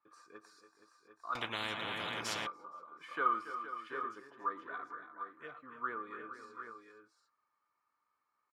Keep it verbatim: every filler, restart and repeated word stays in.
It's it's it's, it's undeniable that this shows Shit is a great rapper. Yeah, he really is. Really is.